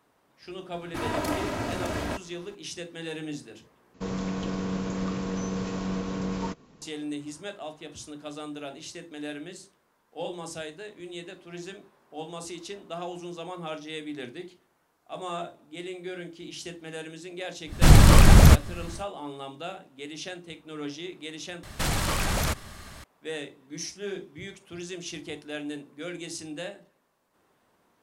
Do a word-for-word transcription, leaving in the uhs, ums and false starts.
Şunu kabul edelim ki en az otuz yıllık işletmelerimizdir. Hizmet altyapısını kazandıran işletmelerimiz olmasaydı Ünye'de turizm olması için daha uzun zaman harcayabilirdik. Ama gelin görün ki işletmelerimizin gerçekten yatırımsal anlamda gelişen teknoloji, gelişen ve güçlü büyük turizm şirketlerinin gölgesinde